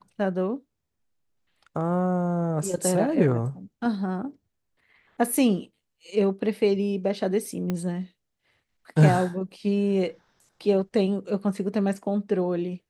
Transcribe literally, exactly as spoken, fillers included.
computador. Ah, E eu s- era, eu era. sério? Aham. Assim, eu preferi baixar The Sims, né? Porque é algo que, que eu tenho, eu consigo ter mais controle.